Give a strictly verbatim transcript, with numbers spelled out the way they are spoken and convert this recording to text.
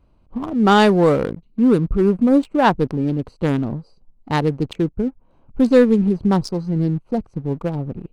"'Pon my word, you improve most rapidly in externals," added the trooper, preserving his muscles in inflexible gravity.